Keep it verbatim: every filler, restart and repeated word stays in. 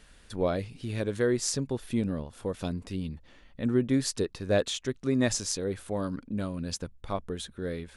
That's why he had a very simple funeral for Fantine, and reduced it to that strictly necessary form known as the pauper's grave.